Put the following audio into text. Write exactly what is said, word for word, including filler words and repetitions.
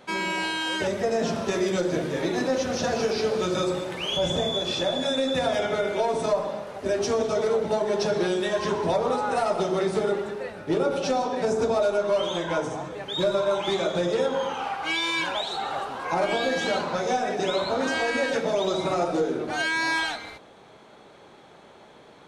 Tenkelesh Devino Devino Shasha Shubdas, Paseka šiandien ryte ir priklauso trečiųjų togerių plaukiančiam vilniečių Povilas Strazdu, kuris yra apčiop festivalio rekordininkas. Vieną vieną. Taigi, ar pavyks jam pagerinti, ar pavyks laimėti Povilui Strazdui?